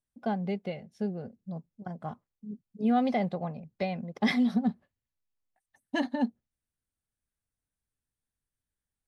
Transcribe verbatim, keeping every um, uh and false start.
館出てすぐの、なんか、庭みたいなとこに、ベンみたいな。